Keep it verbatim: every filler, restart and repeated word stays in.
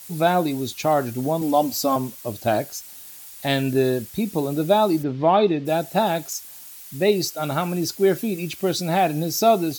valley was charged one lump sum of tax, and the people in the valley divided that tax based on how many square feet each person had in his sadis